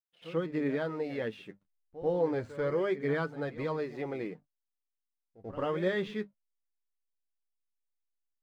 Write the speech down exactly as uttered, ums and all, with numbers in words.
большой деревянный ящик, полный сырой грязно-белой земли. Управляющий